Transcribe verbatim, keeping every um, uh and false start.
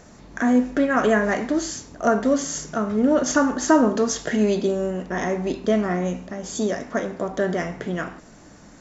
I print out ya like those uh those um you know some some of those pre-reading like I read then I I see like quite important then I print out